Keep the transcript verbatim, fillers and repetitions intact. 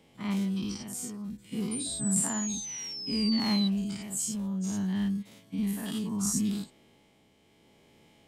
eine Meditation fähig sein, irgendeine Meditation, sondern wir versuchen